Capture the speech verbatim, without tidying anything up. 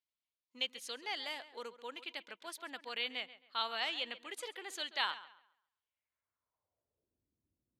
நேத்து சொன்னல ஒரு பொண்ணு கிட்ட ப்ரப்போஸ் பண்ண போறேன்னு, அவ என்ன பிடிச்சிருக்குன்னு சொல்லிட்டா.